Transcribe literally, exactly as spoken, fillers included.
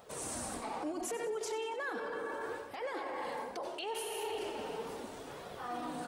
मुझसे पूछ रही है ना, है ना? तो इफ